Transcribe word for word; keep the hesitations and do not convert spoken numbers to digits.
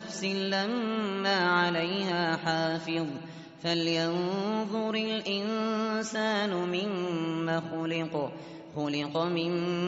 نفس لما عليها حافظ فلينظر الإنسان مما خلق خلق من